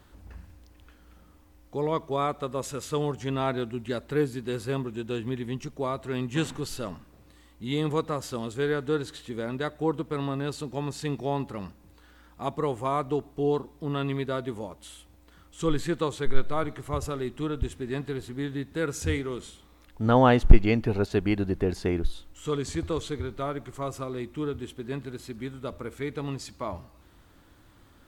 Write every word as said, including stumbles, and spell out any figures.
Coloco a ata da sessão ordinária do dia treze de dezembro de dois mil e vinte e quatro em discussão e em votação. Os vereadores que estiverem de acordo permaneçam como se encontram. Aprovado por unanimidade de votos. Solicito ao secretário que faça a leitura do expediente recebido de terceiros. Não há expediente recebido de terceiros. Solicito ao secretário que faça a leitura do expediente recebido da prefeita municipal.